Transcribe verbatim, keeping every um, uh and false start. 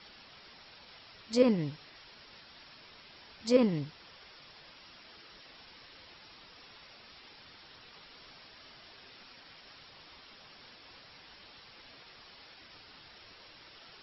gin, gin.